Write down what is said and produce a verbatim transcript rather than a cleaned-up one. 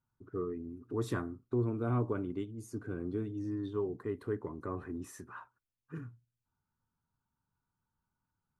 可以。我想多重账号管理的意思，可能就是意思是说我可以推广告的意思吧。